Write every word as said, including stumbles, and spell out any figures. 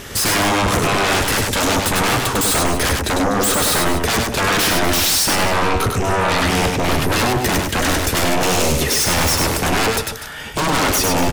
huszonkettő nulla huszonkettes és számunk nulla hét negyven kettő hetvennégy száz hetvenöt, innováció